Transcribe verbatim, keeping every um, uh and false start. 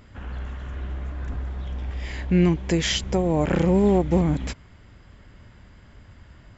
ну ты что робот